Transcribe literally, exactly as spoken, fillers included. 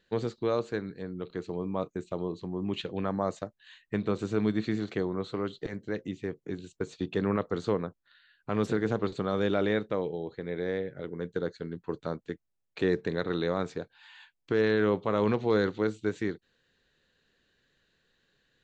Somos escudados en, en lo que somos, ma- estamos, somos mucha, una masa, entonces es muy difícil que uno solo entre y se, se especifique en una persona, a no ser que esa persona dé la alerta o, o genere alguna interacción importante que tenga relevancia. Pero para uno poder, pues, decir,